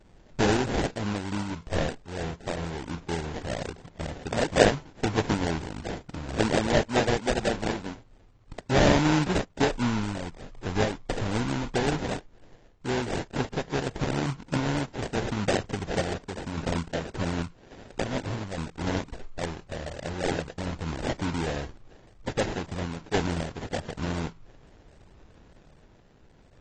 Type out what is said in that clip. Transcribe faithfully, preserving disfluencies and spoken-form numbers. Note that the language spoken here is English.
Dave and the lead at Royal County are equally proud. Okay, for different reasons. And, and what, what, what about reasons? Well, I mean, just getting like the right tone in the bass. There's a particular tone, you know, just listening back to the bass, listening to the that tone. I don't have an amp, a, a, a live amp in the studio, especially because I'm recording all the stuff at night.